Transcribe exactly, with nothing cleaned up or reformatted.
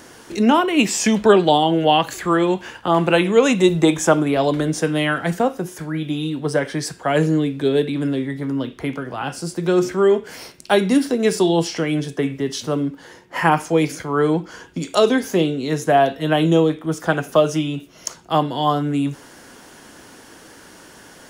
Not a super long walkthrough, um, but I really did dig some of the elements in there. I thought the three D was actually surprisingly good, even though you're given like paper glasses to go through. I do think it's a little strange that they ditched them halfway through. The other thing is that, and I know it was kind of fuzzy um, on the